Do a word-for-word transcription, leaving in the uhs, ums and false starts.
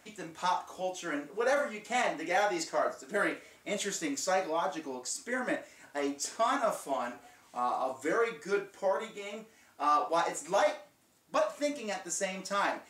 and pop culture and whatever you can to get out of these cards. It's a very interesting psychological experiment. A ton of fun. Uh, a very good party game. Uh, while it's light, but thinking at the same time.